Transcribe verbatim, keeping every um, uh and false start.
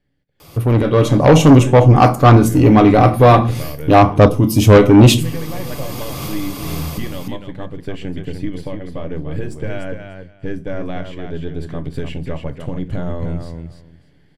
Telefonica Deutschland auch schon besprochen. Adtran ist die ehemalige Adva. Ja, da tut sich heute nicht. Competition because he was talking about it with his dad. His dad last year they did this competition, dropped like twenty pounds.